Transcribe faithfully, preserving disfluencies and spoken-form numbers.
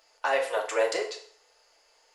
I've not read it.